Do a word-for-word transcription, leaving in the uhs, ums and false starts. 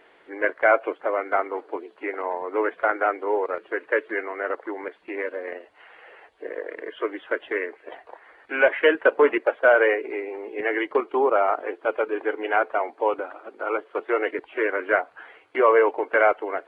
il mercato stava andando un pochettino dove sta andando ora, cioè il tessile non era più un mestiere eh, soddisfacente. La scelta poi di passare in, in agricoltura è stata determinata un po' da, dalla situazione che c'era già. Io avevo comprato una